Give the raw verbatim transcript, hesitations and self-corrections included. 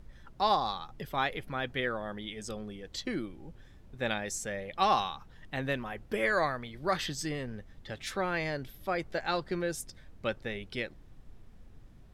ah, if I if my bear army is only a two, then I say, ah, and then my bear army rushes in to try and fight the alchemist, but they get